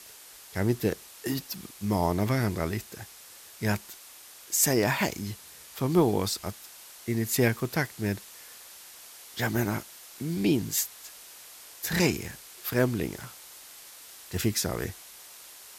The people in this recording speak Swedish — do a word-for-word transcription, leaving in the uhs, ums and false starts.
kan vi inte utmana varandra lite i att säga hej, förmå oss att initiera kontakt med, jag menar, minst tre främlingar. Det fixar vi.